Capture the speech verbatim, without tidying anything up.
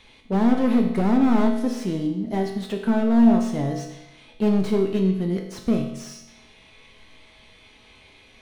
Wilder had gone off the scene, as Mister Carlyle says, into infinite space.